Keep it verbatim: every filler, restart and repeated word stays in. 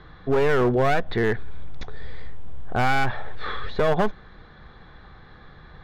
where or what, or uh, so hopefully